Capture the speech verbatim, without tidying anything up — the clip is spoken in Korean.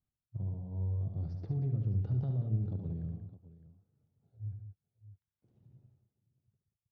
어, 아, 스토리가 좀 탄탄한가 보네요.